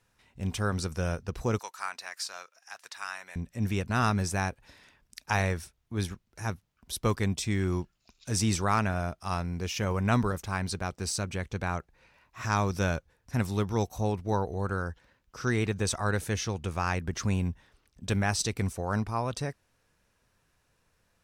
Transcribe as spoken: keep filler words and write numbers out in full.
in terms of the, the political context of, at the time in, in Vietnam is that I've was have spoken to Aziz Rana on the show a number of times about this subject, about how the kind of liberal Cold War order created this artificial divide between domestic and foreign politics.